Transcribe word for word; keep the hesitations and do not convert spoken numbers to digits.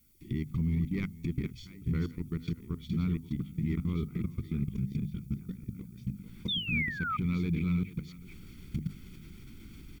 a community activist, very progressive personality, the whole emphasis an exceptional leader.